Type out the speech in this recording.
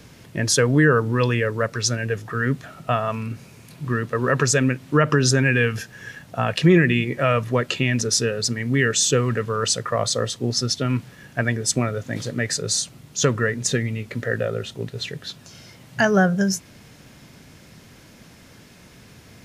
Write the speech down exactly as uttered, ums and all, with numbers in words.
And so we are really a representative group, um, group, a represent, representative uh, community of what Kansas is. I mean, we are so diverse across our school system. I think that's one of the things that makes us so great and so unique compared to other school districts. I love those